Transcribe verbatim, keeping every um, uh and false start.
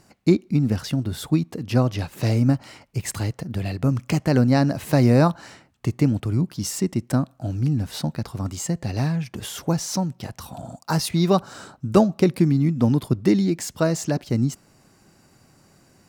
et une version de Sweet Georgia Fame, extraite de l'album Catalonian Fire, Tété Montoliu qui s'est éteint en mille neuf cent quatre-vingt-dix-sept à l'âge de soixante-quatre ans. À suivre dans quelques minutes dans notre Daily Express, la pianiste